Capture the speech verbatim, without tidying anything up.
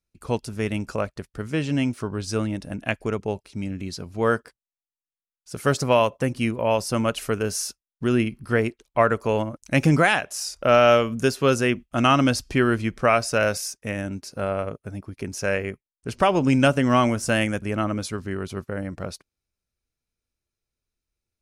cultivating collective provisioning for resilient and equitable communities of work. So first of all, thank you all so much for this really great article, and congrats. Uh, this was a anonymous peer review process, and uh, I think we can say there's probably nothing wrong with saying that the anonymous reviewers were very impressed.